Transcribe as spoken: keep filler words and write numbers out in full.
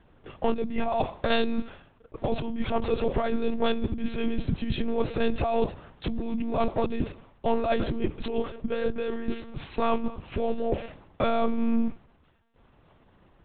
Olympia, and also becomes a surprising when the same institution was sent out to do an audit on lightweight. So there, there is some form of um,